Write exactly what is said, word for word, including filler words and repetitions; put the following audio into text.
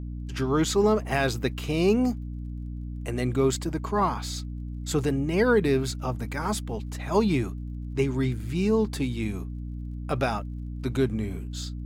Jerusalem as the king, and then goes to the cross. So the narratives of the gospel tell you, they reveal to you about the good news.